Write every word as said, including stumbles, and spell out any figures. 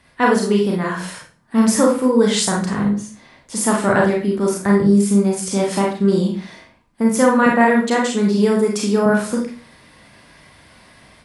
I was weak enough. I'm so foolish sometimes to suffer other people's uneasiness to affect me, and so my better judgment yielded to your affliction.